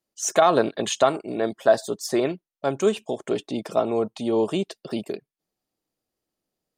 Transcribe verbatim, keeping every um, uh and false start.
Skalen entstanden im Pleistozän beim Durchbruch durch die Granodiorit-Riegel.